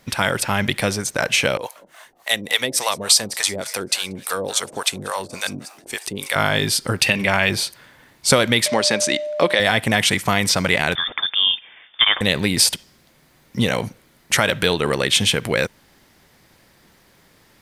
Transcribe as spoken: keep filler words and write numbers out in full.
entire time because it's that show. And it makes a lot more sense because you have thirteen girls or fourteen girls and then fifteen guys or ten guys. So it makes more sense that, okay, I can actually find somebody out of and at least, you know, try to build a relationship with.